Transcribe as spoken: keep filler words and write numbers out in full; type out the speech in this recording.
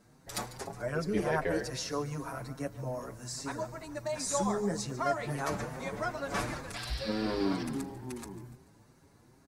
I'll be, be happy like to show you how to get more of the serum. I'm opening the main as door. Soon as you Hurry. Let me out of the